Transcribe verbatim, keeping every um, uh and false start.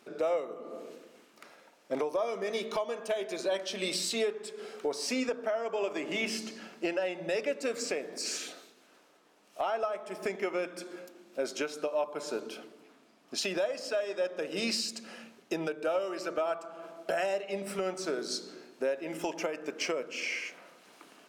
dough. And although many commentators actually see it or see the parable of the yeast in a negative sense, I like to think of it as just the opposite. You see, they say that the yeast in the dough is about bad influences that infiltrate the church.